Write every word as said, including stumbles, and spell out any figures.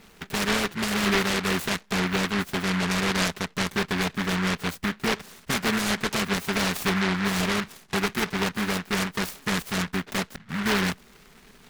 Volt már előre oda is adta, ugye az új szezonban már odaadhatta a kétezer-tizennyolcas pikkét, hát hogy lehet, az lesz az első move nyáron, hogy a kétezer-tizenkilences first round picket dőle.